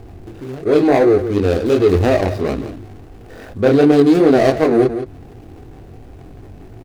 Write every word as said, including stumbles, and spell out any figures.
والمعروفين لديها أصلا. برلمانيون آخرون